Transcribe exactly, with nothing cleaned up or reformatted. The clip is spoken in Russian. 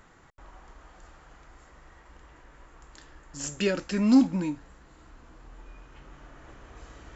сбер ты нудный